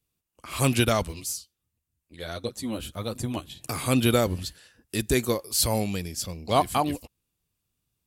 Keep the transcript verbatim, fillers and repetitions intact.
a hundred albums. Yeah, I got too much. I got too much. A hundred albums. It, they got so many songs. Well, if, I'm, if,